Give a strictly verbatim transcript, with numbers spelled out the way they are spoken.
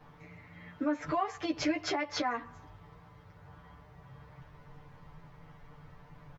Московский чу-ча-ча.